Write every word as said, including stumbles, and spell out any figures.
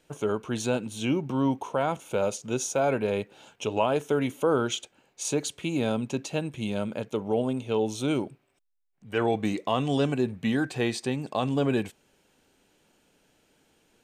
Arthur present Zoo Brew Craft Fest this Saturday, July thirty-first, six p m to ten p m at the Rolling Hills Zoo. There will be unlimited beer tasting, unlimited